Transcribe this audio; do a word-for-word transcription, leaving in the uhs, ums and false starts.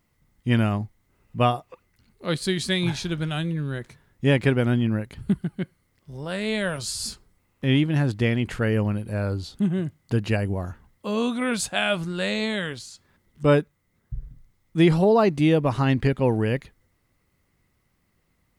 You know, but oh, so you're saying he should have been Onion Rick? Yeah, it could have been Onion Rick. Layers. It even has Danny Trejo in it as the Jaguar. Ogres have layers. But the whole idea behind Pickle Rick